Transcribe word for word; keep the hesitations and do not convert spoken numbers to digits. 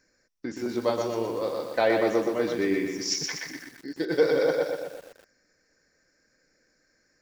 Precisa de mais um, cair mais algumas vezes.